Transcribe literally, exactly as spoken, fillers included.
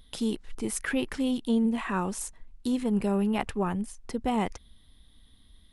Keep discreetly in the house, even going at once to bed.